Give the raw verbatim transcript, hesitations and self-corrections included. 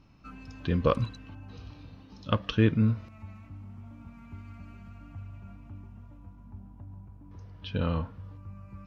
Den Button. Abtreten. Tja.